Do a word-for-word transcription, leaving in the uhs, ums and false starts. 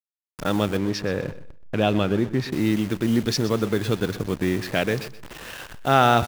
Άμα δεν είσαι Real Madridis, οι λύπες είναι πάντα περισσότερες από τις χαρές. Α,